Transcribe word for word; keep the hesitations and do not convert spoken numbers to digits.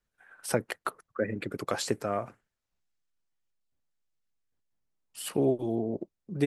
作曲とか編曲とかしてた。そう。